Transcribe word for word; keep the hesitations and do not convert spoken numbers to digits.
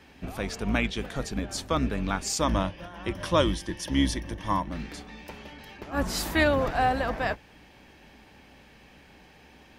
faced a major cut in its funding last summer, it closed its music department. I just feel a little bit